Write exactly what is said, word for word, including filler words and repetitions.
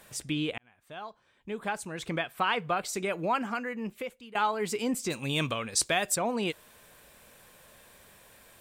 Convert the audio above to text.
S B N F L. New customers can bet five bucks to get one hundred fifty dollars instantly in bonus bets only at